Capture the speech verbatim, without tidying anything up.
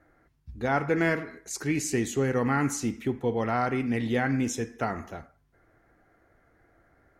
Gardner scrisse i suoi romanzi più popolari negli anni settanta.